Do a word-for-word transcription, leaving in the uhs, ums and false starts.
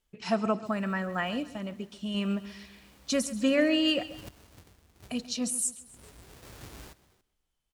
pivotal point in my life, and it became just very, it just,